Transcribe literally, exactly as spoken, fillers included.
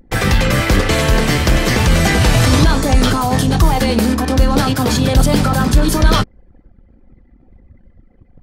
何点か大きな声で言うことではないかもしれませんが、団長いそな